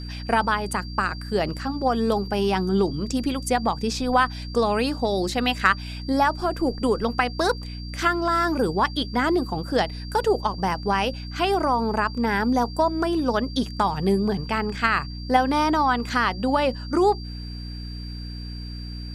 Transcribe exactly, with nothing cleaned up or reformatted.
ระบายจากปากเขื่อนข้างบนลงไปยังหลุมที่พี่ลูกเจี๊ยบบอกที่ชื่อว่า glory hole ใช่ไหมคะแล้วพอถูกดูดลงไปปุ๊บข้างล่างหรือว่าอีกด้านหนึ่งของเขื่อนก็ถูกออกแบบไว้ให้รองรับน้ำแล้วก็ไม่ล้นอีกต่อหนึ่งเหมือนกันค่ะแล้วแน่นอนค่ะด้วยรูป